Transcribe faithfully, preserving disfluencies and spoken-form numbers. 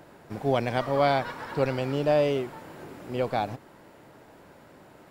สมควรนะครับเพราะว่าทัวร์นาเมนต์นี้ได้มีโอกาส